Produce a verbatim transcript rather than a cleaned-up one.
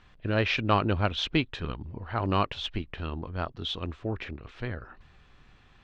and I should not know how to speak to him, or how not to speak to him about this unfortunate affair.